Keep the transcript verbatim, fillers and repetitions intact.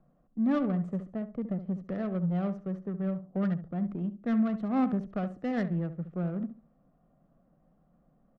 No one suspected that his barrel of nails was the real horn of plenty, from which all this prosperity overflowed.